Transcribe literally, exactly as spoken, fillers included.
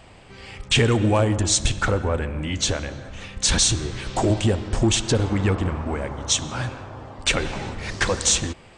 게록 와일드 스피커라고 하는 이 자는 자신이 고귀한 포식자라고 여기는 모양이지만 결국 거칠